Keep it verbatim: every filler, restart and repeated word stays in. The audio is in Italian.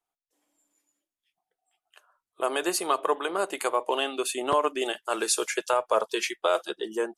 La medesima problematica va ponendosi in ordine alle società partecipate degli enti